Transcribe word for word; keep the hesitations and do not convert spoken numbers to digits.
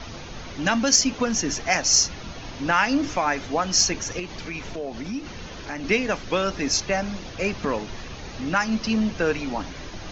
Number sequence is S nine five one six eight three four V and date of birth is ten April nineteen thirty-one.